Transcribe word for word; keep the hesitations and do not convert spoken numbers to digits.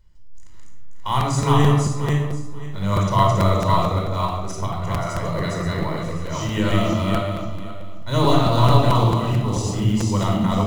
Honestly, honestly, I know I've talked about it, talked about it on this podcast, but I guess I got wife. She, uh, I know a lot, a lot of people see what I'm not